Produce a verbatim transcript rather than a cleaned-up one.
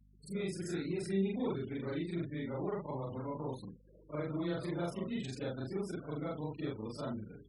Месяцы, если не годы предварительных переговоров по важным вопросам. Поэтому я всегда скептически относился к подготовке этого саммита.